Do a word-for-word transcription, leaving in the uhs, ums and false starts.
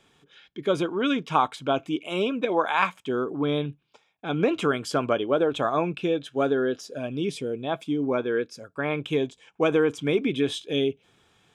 because it really talks about the aim that we're after when uh, mentoring somebody, whether it's our own kids, whether it's a niece or a nephew, whether it's our grandkids, whether it's maybe just a